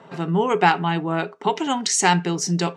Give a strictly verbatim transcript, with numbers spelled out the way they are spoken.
For more about my work, pop along to sam bilson dot